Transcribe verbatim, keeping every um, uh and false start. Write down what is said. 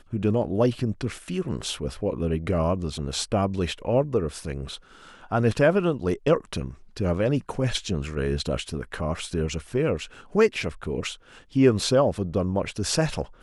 who do not like interference with what they regard as an established order of things, and it evidently irked him to have any questions raised as to the Carstairs affairs, which, of course, he himself had done much to settle,